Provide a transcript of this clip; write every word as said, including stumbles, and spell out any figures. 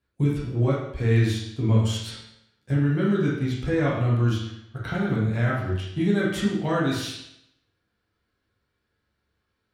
with what pays the most. And remember that these payout numbers are kind of an average. You can have two artists